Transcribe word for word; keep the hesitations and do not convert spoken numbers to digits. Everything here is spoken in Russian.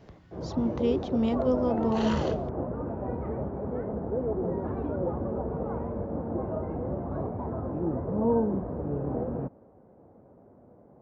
смотреть мегалодон